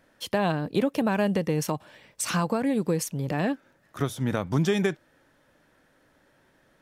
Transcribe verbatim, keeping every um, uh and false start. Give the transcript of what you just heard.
이다. 이렇게 말한 데 대해서 사과를 요구했습니다. 그렇습니다. 문재인 대